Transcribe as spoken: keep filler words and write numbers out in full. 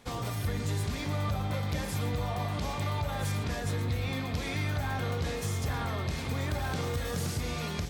On the fringes, we were up against the wall. On the west mezzanine, we rattle this town, we rattle this scene.